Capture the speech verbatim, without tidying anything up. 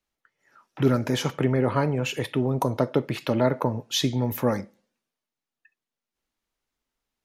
Durante esos primeros años estuvo en contacto epistolar con Sigmund Freud.